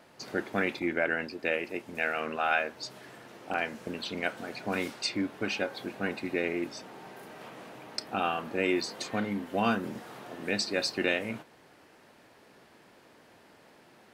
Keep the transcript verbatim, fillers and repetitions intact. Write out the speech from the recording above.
for twenty-two veterans a day taking their own lives. I'm finishing up my twenty-two push-ups for twenty-two days. Um, today is twenty-one. I missed yesterday.